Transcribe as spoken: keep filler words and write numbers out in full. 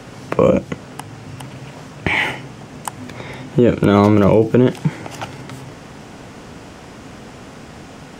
But yep, now I'm gonna open it.